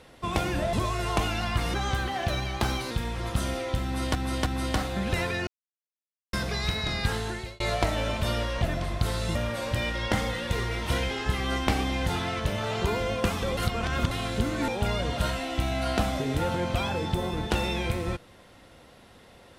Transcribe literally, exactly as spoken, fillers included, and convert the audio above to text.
Everybody gonna dance.